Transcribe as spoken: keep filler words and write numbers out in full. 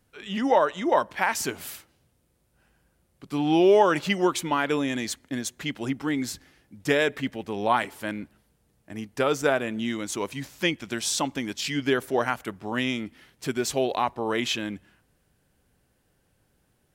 you are, you are passive. But the Lord, he works mightily in his, in his people. He brings dead people to life, and, and he does that in you. And so if you think that there's something that you therefore have to bring to this whole operation,